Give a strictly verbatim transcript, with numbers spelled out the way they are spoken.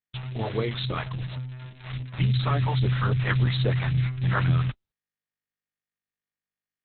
or wave cycles. These cycles occur every second and are known